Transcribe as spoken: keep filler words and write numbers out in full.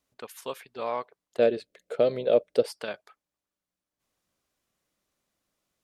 the fluffy dog that is coming up the step.